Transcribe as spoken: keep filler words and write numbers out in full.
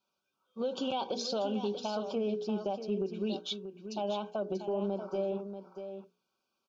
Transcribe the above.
Looking at the sun, he calculated that he would reach Tarafa before midday.